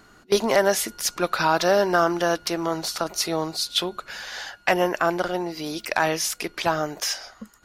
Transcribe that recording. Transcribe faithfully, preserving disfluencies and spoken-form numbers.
Wegen einer Sitzblockade nahm der Demonstrationszug einen anderen Weg als geplant.